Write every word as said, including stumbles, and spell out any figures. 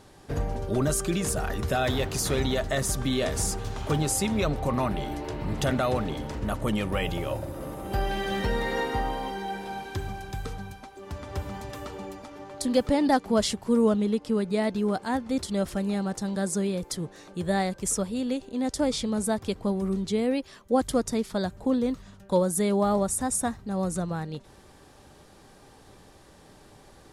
Unasikiliza idhaa ya Kiswahili ya S B S kwenye simu ya mkononi, mtandaoni na kwenye radio. Tungependa kuwashukuru wamiliki wa jadi wa ardhi tunayofanyia matangazo yetu. Idhaa ya Kiswahili inatoa heshima zake kwa Wurundjeri, watu wa taifa la Kulin, kwa wazee wao wa sasa na wa zamani.